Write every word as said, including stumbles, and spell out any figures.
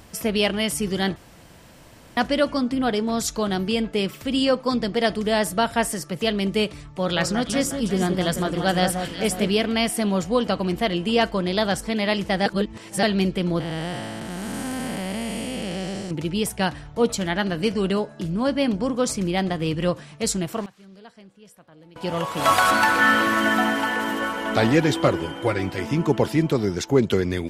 este viernes y durante... pero continuaremos con ambiente frío, con temperaturas bajas, especialmente por las noches y durante las madrugadas. Este viernes hemos vuelto a comenzar el día con heladas generalizadas, realmente moderadas. En Briviesca, ocho en Aranda de Duero y nueve en Burgos y Miranda de Ebro. Es una información de la Agencia Estatal de Meteorología. Talleres Pardo, cuarenta y cinco por ciento de descuento en neumáticos.